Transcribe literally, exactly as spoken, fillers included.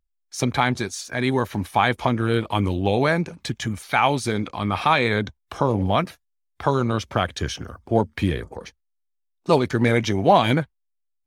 Sometimes it's anywhere from five hundred on the low end to two thousand on the high end per month per nurse practitioner or P A, of course. So if you're managing one,